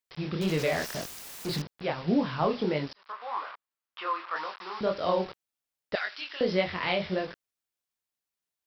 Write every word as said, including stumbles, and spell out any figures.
hybride werken. Dus ja, hoe houd je mensen verbonden? Joey Parnot noemt dat ook. De artikelen zeggen eigenlijk,